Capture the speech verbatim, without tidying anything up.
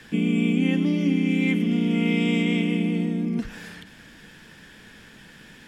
In the evening.